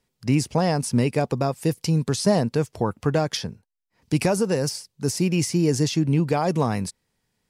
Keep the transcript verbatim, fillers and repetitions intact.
These plants make up about fifteen percent of pork production. Because of this, the C D C has issued new guidelines.